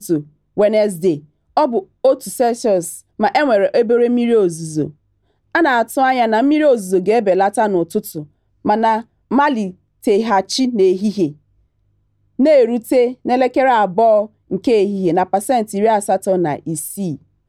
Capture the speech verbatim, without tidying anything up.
N'ụtụtụ Wenesde, ọ bụ otu Celsius ma enwere obere mmiri ozuzo. A na-atụ anya na mmiri ozuzo ga-ebelata n'ụtụtụ mana maliteghachi n'ehihie, na-erute n'elekere abụọ nke ehihie na pasentị iri asatọ na isii.